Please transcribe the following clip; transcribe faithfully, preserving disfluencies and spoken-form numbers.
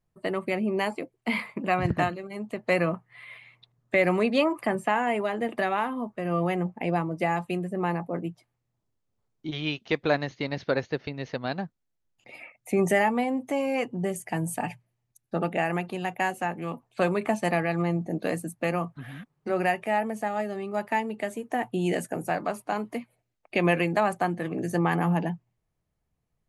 no fui al gimnasio, lamentablemente, pero, pero muy bien, cansada igual del trabajo, pero bueno, ahí vamos, ya fin de semana por dicha. ¿Y qué planes tienes para este fin de semana? Sinceramente, descansar, solo quedarme aquí en la casa. Yo soy muy casera realmente, entonces espero Ujú. lograr quedarme sábado y domingo acá en mi casita y descansar bastante, que me rinda bastante el fin de semana, ojalá.